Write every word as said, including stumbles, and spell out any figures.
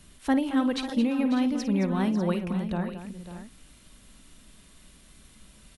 Funny how much keener your mind is when you're lying awake in the dark?